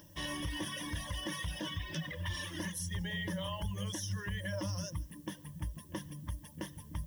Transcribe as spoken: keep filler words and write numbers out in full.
You see me on the street.